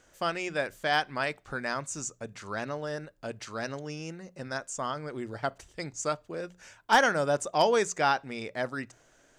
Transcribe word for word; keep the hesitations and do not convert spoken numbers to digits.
Funny that Fat Mike pronounces adrenaline, adrenaline in that song that we wrapped things up with. I don't know. That's always got me every time.